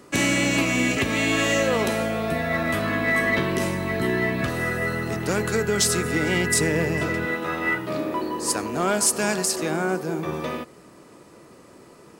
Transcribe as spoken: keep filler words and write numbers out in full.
И только дождь и ветер со мной остались рядом.